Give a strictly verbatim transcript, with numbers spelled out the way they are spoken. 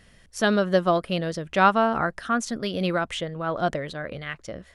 Some of the volcanoes of Java are constantly in eruption while others are inactive.